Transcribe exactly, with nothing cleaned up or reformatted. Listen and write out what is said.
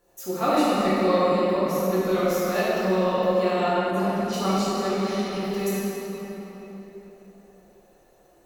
Słuchałeś tego jako osoby dorosłe, to ja zachwyciłam się tym, jak to jest